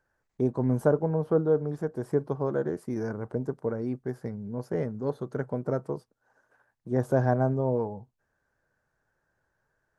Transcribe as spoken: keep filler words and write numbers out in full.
Y comenzar con un sueldo de mil setecientos dólares y de repente por ahí, pues en, no sé, en dos o tres contratos ya estás ganando